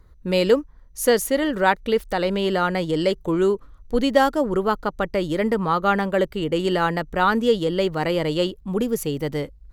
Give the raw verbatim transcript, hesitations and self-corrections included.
மேலும், sir Cyril Radcliffe தலைமையிலான எல்லைக் குழு புதிதாக உருவாக்கப்பட்ட இரண்டு மாகாணங்களுக்கு இடையிலான பிராந்திய எல்லை வரையறையை முடிவு செய்தது.